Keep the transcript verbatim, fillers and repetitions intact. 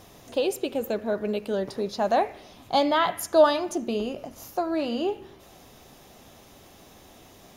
case because they're perpendicular to each other, and that's going to be three